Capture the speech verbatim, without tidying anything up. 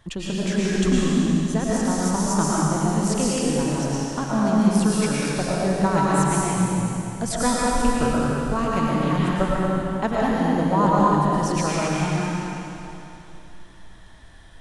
Branches of a tree between, Zeb saw something that had escaped his eyes, not only of the searchers, but of their guides. A scrap of paper, blackened and half broken, evidently the water of his charging hand.